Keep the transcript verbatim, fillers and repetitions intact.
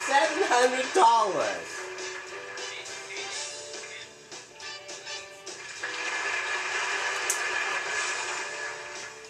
Seven hundred dollars.